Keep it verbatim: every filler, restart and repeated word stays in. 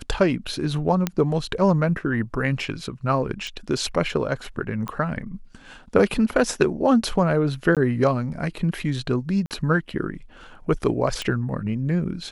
types is one of the most elementary branches of knowledge to the special expert in crime, though I confess that once when I was very young I confused a Leeds Mercury with the Western Morning News.